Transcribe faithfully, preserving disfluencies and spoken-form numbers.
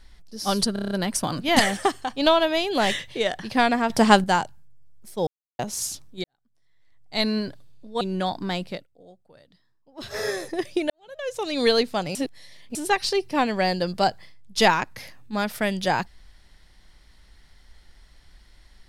just on to the next one. Yeah. You know what I mean? Like, yeah. you kind of have to have that thought. Yes. Yeah. And what not make it awkward? You know, I want to know something really funny. This is actually kind of random, but Jack, my friend Jack,